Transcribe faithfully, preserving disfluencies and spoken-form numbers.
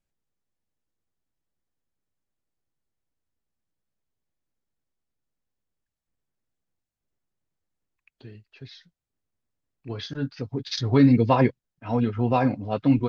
对，确实，我是只会只会那个蛙泳，然后有时候蛙泳的话动作